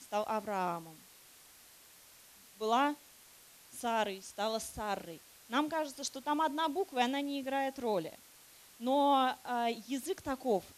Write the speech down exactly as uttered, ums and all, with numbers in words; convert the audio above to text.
стал Авраамом. Была Сарой, стала Саррой. Нам кажется, что там одна буква, и она не играет роли. Но э, язык таков,